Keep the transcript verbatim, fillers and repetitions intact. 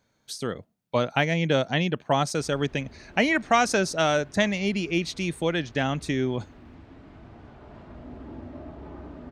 through. But I need to I need to process everything. I need to process uh, ten eighty H D footage down to